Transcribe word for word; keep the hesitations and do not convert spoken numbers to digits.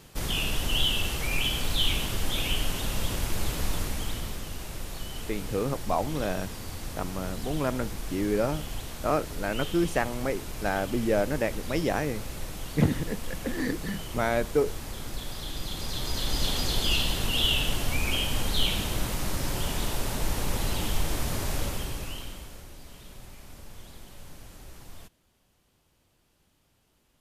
Tiền thưởng học bổng là tầm bốn mươi lăm năm mươi triệu rồi đó. Đó là nó cứ săn mấy là bây giờ nó đạt được mấy giải rồi. Mà tôi